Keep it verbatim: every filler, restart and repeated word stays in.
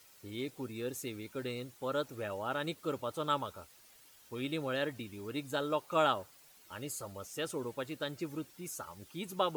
हे कुरियर सेवेकडेन परत वेव्हार आनीक करपाचो ना म्हाका. पयलीं म्हळ्यार डिलिव्हरीक जाल्लो कळाव, आनी समस्या सोडोवपाची तांची वृत्ती सामकीच बाबत.